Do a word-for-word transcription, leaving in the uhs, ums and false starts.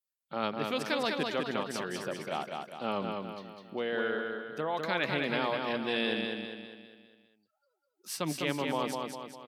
Um, it feels kind of like the Juggernaut series that we got, um, where they're all kind of hanging out, and then some Gamma Monster